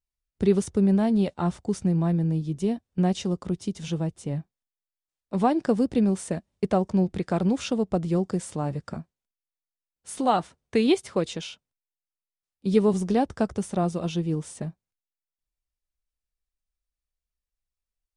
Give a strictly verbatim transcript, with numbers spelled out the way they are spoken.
При воспоминании о вкусной маминой еде начало крутить в животе. Ванька выпрямился и толкнул прикорнувшего под елкой Славика. «Слав, ты есть хочешь?» Его взгляд как-то сразу оживился.